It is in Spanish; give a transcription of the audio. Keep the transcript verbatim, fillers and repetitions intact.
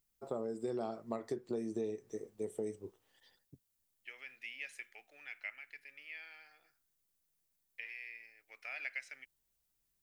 a través de la marketplace de, de, de Facebook. Yo vendí hace poco una cama que tenía eh, botada en la casa de mi